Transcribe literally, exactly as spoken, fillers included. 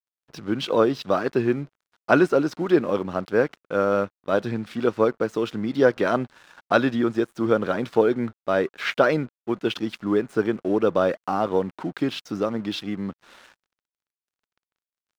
Ich wünsche euch weiterhin alles, alles Gute in eurem Handwerk. Äh, weiterhin viel Erfolg bei Social Media. Gern alle, die uns jetzt zuhören, reinfolgen bei Stein-Fluencerin oder bei Aaron Kukic zusammengeschrieben.